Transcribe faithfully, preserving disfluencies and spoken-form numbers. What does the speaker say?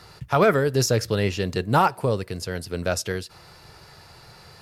However, this explanation did not quell the concerns of investors,